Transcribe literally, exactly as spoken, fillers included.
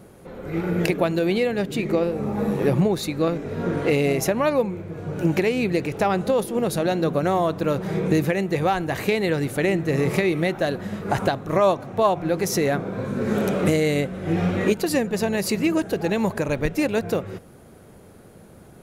Que cuando vinieron los chicos, los músicos, eh, se armó algo increíble, que estaban todos unos hablando con otros, de diferentes bandas, géneros diferentes, de heavy metal hasta rock, pop, lo que sea. Eh, y entonces empezaron a decir, Diego, esto tenemos que repetirlo, esto...